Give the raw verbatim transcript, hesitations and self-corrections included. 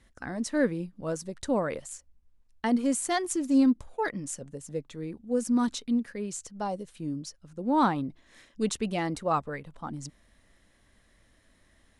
Clarence Hervey was victorious, and his sense of the importance of this victory was much increased by the fumes of the wine, which began to operate upon his